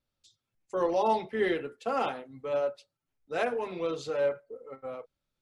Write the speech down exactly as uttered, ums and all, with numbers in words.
for a long period of time, but that one was a, a